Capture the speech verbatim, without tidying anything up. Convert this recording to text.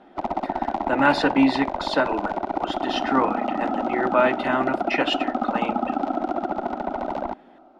The Massabesic settlement was destroyed and the nearby town of Chester claimed.